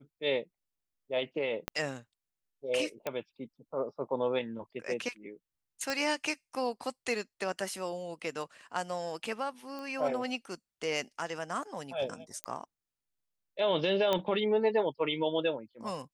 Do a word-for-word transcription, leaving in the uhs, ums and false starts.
作って、焼いて、うん。で、け、キャベツ切って、そ、そこの上に乗っけてってけ、いう。そりゃ結構凝ってるって私は思うけど、あの、ケバブ用はい。のお肉って、あれは何のお肉なんはい。ですか？いや、もう全然あの鶏胸でも鶏ももでもいけます。うん。